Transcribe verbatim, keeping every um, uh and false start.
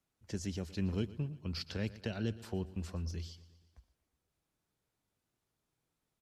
sich auf den Rücken und streckte alle Pfoten von sich.